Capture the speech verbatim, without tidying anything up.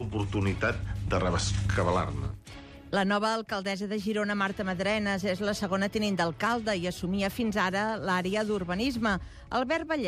Oportunitat de rescabalar-ne. La nova alcaldessa de Girona, Marta Madrenas, és la segona tinent d'alcalde i assumia fins ara l'àrea d'urbanisme. Albert Vallès